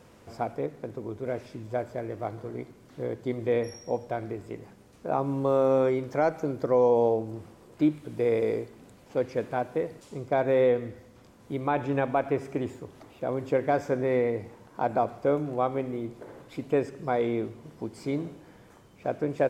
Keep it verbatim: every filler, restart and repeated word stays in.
Sate pentru cultura și civilizația Levantului timp de opt ani de zile. Am uh, intrat într-un tip de societate în care imaginea bate scrisul și am încercat să ne adaptăm, oamenii citesc mai puțin și atunci